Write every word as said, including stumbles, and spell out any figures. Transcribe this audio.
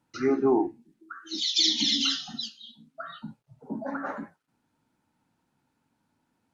You do.